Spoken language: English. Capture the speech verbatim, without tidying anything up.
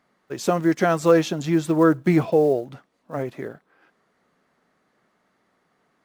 Some of your translations use the word behold right here.